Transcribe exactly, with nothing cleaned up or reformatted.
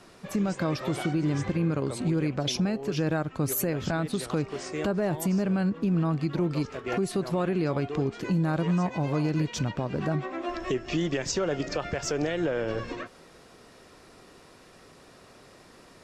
Kao što su William Primrose, Yuri Bashmet, Gerard Cosset u Francuskoj, Tabea Zimmerman i mnogi drugi koji su otvorili ovaj put i naravno ovo je lična pobeda. Et puis bien sûr la victoire personnelle